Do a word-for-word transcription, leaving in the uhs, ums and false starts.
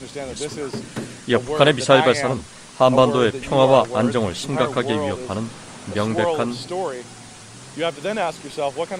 북한의 미사일 발사는 한반도의 평화와 안정을 심각하게 위협하는 명백한